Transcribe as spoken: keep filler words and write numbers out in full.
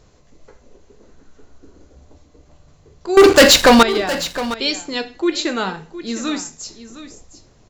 Курточка моя, Курточка моя. Песня Кучина, Кучина. Изусть. Изусть.